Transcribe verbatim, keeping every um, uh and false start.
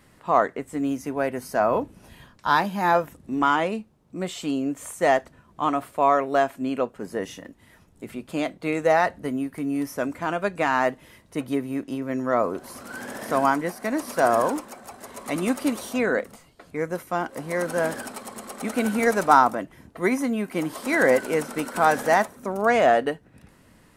part. It's an easy way to sew. I have my machine set on a far left needle position. If you can't do that, then you can use some kind of a guide to give you even rows. So I'm just going to sew, and you can hear it. Hear the fun, hear the, you can hear the bobbin. The reason you can hear it is because that thread